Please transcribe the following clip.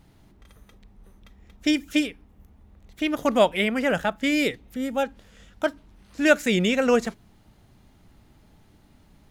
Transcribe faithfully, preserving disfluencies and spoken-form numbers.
พี่พี่พี่เป็นคนบอกเองไม่ใช่เหรอครับพี่พี่ว่าก็เลือกสีนี้กันเลย